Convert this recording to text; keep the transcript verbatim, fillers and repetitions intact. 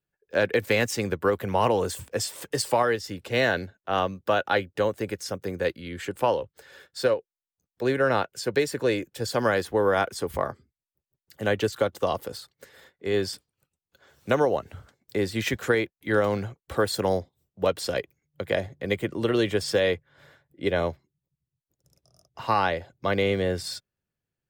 advancing the broken model as as as far as he can, um, but I don't think it's something that you should follow. So, believe it or not, so basically, to summarize where we're at so far, and I just got to the office, is number one is you should create your own personal website, okay? And it could literally just say, you know, hi, my name is